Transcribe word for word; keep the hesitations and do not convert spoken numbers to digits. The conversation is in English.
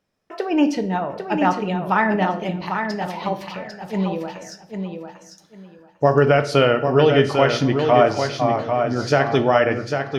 What do we need to know about the environmental impact of healthcare in the U S? In the U S. Barbara, that's a really good question because you're exactly right. Exactly.